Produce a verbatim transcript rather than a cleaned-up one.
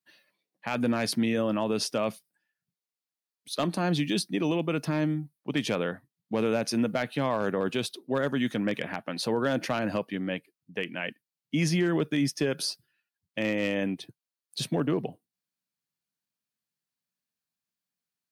had the nice meal and all this stuff. Sometimes you just need a little bit of time with each other, whether that's in the backyard or just wherever you can make it happen. So we're going to try and help you make date night easier with these tips and just more doable.